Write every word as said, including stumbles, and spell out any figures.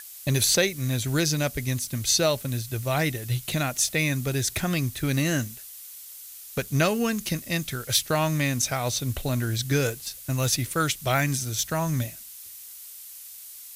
And if Satan has risen up against himself and is divided, he cannot stand, but is coming to an end. But no one can enter a strong man's house and plunder his goods, unless he first binds the strong man.